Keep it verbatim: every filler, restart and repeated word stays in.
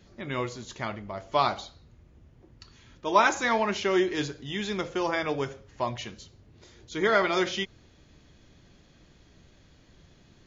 And notice it's counting by fives. The last thing I want to show you is using the fill handle with functions. So here I have another sheet.